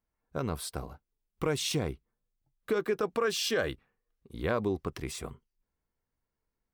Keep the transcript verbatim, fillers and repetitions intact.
Она встала. «Прощай!» «Как это прощай?» Я был потрясен.